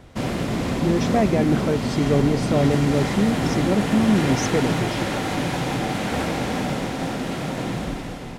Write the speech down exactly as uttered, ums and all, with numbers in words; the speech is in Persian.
نوشته اگر میخواید سیگاری سالم باشید سیگارتون رو مسکه بکشید.